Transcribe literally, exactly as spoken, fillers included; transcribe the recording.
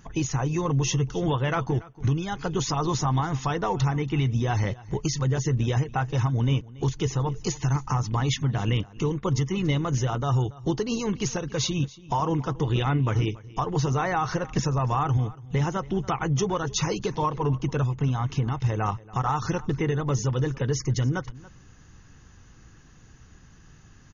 ईसाइयों और मुशरिकों वगैरह को दुनिया का जो साजो सामान फायदा उठाने के लिए दिया है वो इस वजह से दिया है ताकि हम उन्हें उसके सबब इस तरह आजमाइश में डालें कि उन पर जितनी नेमत ज्यादा हो उतनी ही उनकी सरकशी और उनका तुग़यान बढ़े और वो सजाए आखिरत के सजावार हों। लिहाजा तू ताज्जुब और अच्छाई के तौर पर उनकी तरफ अपनी आंखें न फैला और आखिरत में तेरे रब अज़्ज़ व जल का रिज़्क़ जन्नत